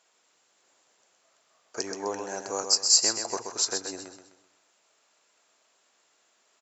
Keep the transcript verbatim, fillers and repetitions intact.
привольная двадцать семь корпус один